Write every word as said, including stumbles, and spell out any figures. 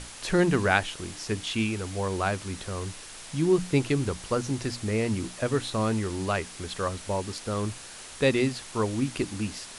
"Turn to Rashleigh," said she in a more lively tone. "You will think him the pleasantest man you ever saw in your life, Mister Osbaldistone, that is, for a week at least.